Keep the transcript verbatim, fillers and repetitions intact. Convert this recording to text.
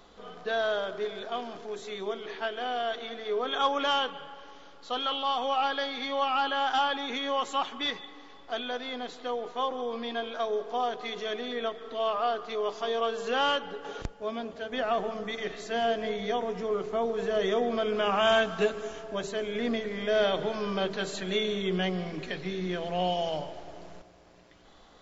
بالأنفس والحلائل والأولاد، صلى الله عليه وعلى آله وصحبه الذين استوفروا من الأوقات جليل الطاعات وخير الزاد، ومن تبعهم بإحسان يرجو الفوز يوم المعاد، وسلم اللهم تسليما كثيرا.